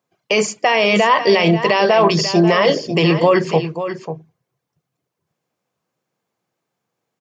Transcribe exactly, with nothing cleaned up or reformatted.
Esta era la entrada original del golfo.